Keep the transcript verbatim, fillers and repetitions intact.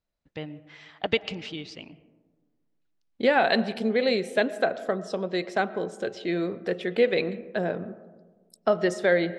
been a bit confusing. Yeah, and you can really sense that from some of the examples that you that you're giving um, of this very